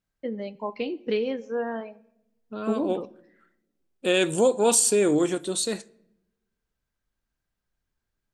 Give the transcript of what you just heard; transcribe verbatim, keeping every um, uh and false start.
né? Em qualquer empresa, em Ah, tudo. ó, é, vo- você hoje, eu tenho certeza.